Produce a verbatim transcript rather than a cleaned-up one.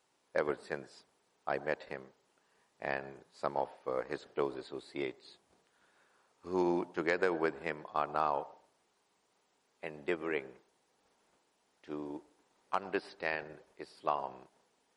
ever since I met him and some of uh, his close associates, who together with him are now endeavoring to understand Islam